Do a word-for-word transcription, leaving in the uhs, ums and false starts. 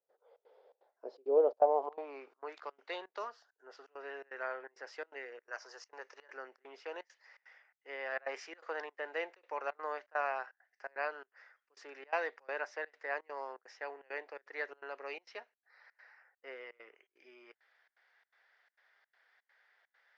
Así que bueno, estamos muy, muy contentos, nosotros desde la organización de la Asociación de Triatlón Trimisiones, eh, agradecidos con el intendente por darnos esta, esta gran posibilidad de poder hacer este año que sea un evento de triatlón en la provincia. Eh, y